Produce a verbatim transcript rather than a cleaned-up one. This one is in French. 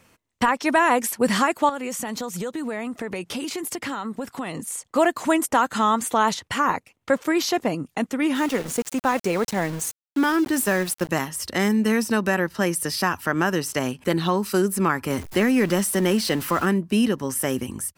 Pack your bags with high-quality essentials you'll be wearing for vacations to come with Quince. Go to quince.com slash pack for free shipping and three sixty-five day returns. Mom deserves the best, and there's no better place to shop for Mother's Day than Whole Foods Market. They're your destination for unbeatable savings.